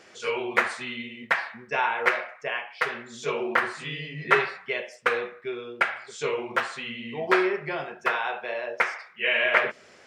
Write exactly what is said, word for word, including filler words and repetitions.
Sow the seed, direct action. Sow the seed, it gets the goods. Sow the seed, we're gonna divest. Yeah.